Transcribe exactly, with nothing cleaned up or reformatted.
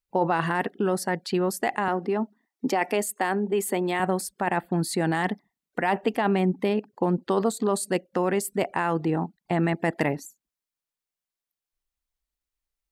o bajar los archivos de audio, ya que están diseñados para funcionar prácticamente con todos los lectores de audio eme pe tres.